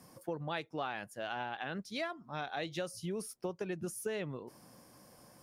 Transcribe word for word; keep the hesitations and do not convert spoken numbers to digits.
for my clients, uh, and yeah, I, I just use totally the same.